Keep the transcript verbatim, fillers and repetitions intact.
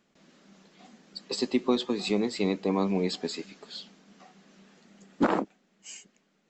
Este tipo de exposiciones tiene temas muy específicos.